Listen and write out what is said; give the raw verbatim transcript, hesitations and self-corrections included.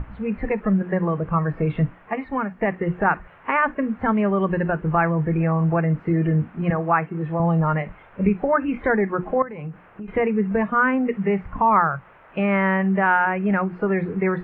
We took it from the middle of the conversation. I just want to set this up. I asked him to tell me a little bit about the viral video and what ensued and, you know, why he was rolling on it. And before he started recording, he said he was behind this car. And, uh, you know, so there's, there was